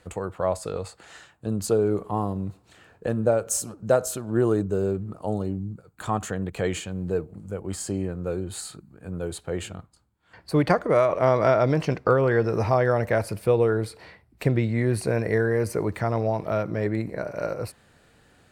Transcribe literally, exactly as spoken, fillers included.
process. And so, um, and that's that's really the only contraindication that that we see in those in those patients. So we talk about, um, I mentioned earlier that the hyaluronic acid fillers can be used in areas that we kind of want uh, maybe uh,